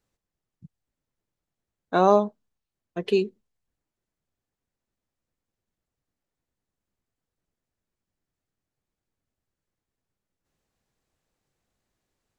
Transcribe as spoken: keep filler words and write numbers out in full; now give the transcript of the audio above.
اه، اكيد.